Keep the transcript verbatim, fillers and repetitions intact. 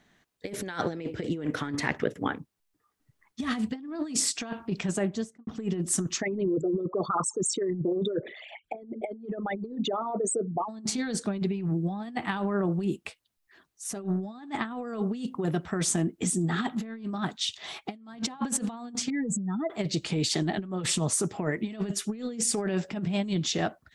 If not, let me put you in contact with one. Yeah, I've been really struck because I've just completed some training with a local hospice here in Boulder. And, and you know, my new job as a volunteer is going to be one hour a week. So one hour a week with a person is not very much. And my job as a volunteer is not education and emotional support. You know, it's really sort of companionship.